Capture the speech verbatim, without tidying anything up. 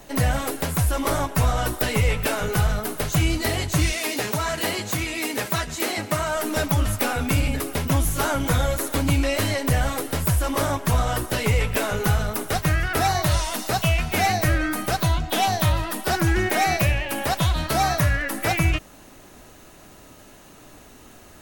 Să mă poată egala. Cine, cine, oare cine face bani mai mulți ca mine? Nu s-a născut nimenea să mă poată egala.